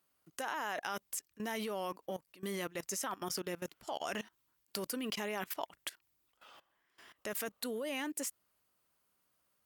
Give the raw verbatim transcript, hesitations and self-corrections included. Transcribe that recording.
Det är att när jag och Mia blev tillsammans och blev ett par, då tog min karriär fart. Därför att då är jag inte